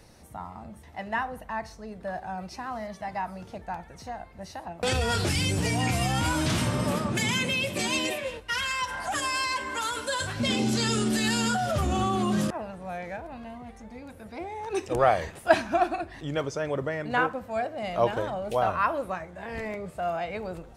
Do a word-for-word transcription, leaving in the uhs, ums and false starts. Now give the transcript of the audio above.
songs. And that was actually the um, challenge that got me kicked off the show. The show. Many things I've cried from the things you do. I was like, I don't know what to do with the band. Right. So, you never sang with a band before? Not before then, okay. no. Wow. So I was like, dang. So it was